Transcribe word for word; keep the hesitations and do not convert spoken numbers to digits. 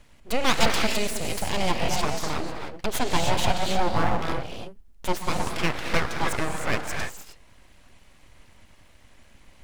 Do not introduce me to any of these gentlemen until they have shown you warn me. These things can't count as our first.